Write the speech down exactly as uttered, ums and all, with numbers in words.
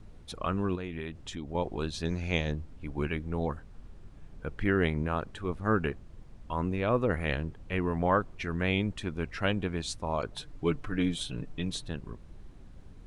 unrelated to what was in hand he would ignore, appearing not to have heard it. On the other hand, a remark germane to the trend of his thoughts would produce an instant